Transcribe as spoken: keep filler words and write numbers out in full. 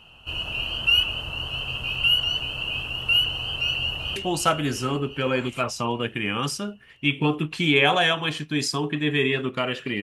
Responsabilizando pela educação da criança, enquanto que ela é uma instituição que deveria educar as crianças.